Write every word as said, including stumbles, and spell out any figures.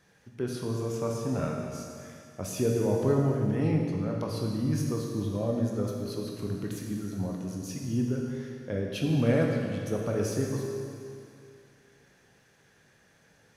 pessoas assassinadas. A C I A deu apoio ao movimento, né, passou listas com os nomes das pessoas que foram perseguidas e mortas em seguida. É, tinha um método de desaparecer